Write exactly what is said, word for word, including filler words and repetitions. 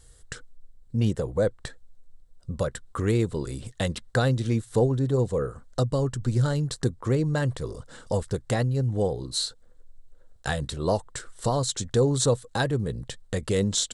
neither wept, but gravely and kindly folded over about behind the grey mantle of the canyon walls, and locked fast doors of adamant against